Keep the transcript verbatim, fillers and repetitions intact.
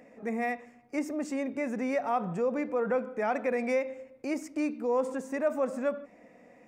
हैं। इस मशीन के ज़रिए आप जो भी प्रोडक्ट तैयार करेंगे इसकी कॉस्ट सिर्फ और सिर्फ